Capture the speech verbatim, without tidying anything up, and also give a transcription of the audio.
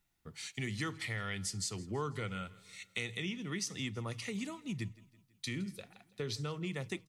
or, you know, your parents, and so we're gonna, and, and even recently you've been like, hey, you don't need to do that. There's no need. I think